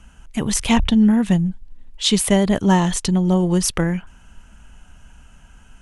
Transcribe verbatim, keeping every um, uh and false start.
"It was Captain Mervyn," she said at last in a low whisper.